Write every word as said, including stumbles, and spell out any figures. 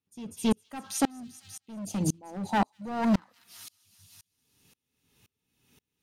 節節急升變成武殼蝸牛